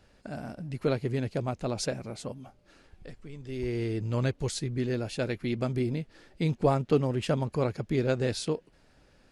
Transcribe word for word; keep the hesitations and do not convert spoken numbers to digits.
eh, di quella che viene chiamata la serra, insomma. E quindi non è possibile lasciare qui i bambini, in quanto non riusciamo ancora a capire adesso